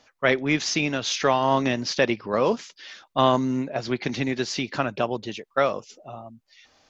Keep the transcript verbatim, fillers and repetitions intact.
right? We've seen a strong and steady growth um, as we continue to see kind of double digit growth. Um,